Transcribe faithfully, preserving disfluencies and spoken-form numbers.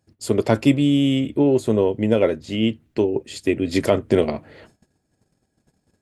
その焚き火をその見ながらじーっとしてる時間っていうのが